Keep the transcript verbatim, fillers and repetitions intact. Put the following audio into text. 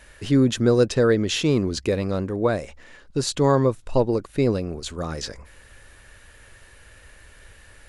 The huge military machine was getting underway. The storm of public feeling was rising.